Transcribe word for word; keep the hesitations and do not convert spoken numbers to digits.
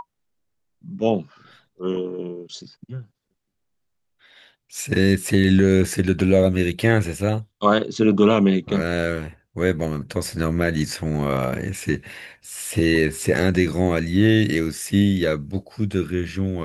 Bon, euh, c'est bien. C'est c'est le, c'est le dollar américain, c'est ça? Ouais, c'est le dollar Ouais, américain. ouais. Ouais, bon, en même temps, c'est normal, ils sont, euh, et c'est, c'est, c'est un des grands alliés, et aussi, il y a beaucoup de régions